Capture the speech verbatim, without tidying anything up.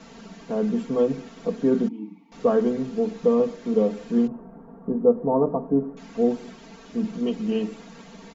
and Bushman appear to be driving voters to the stream, with the smaller parties opposed to make gains.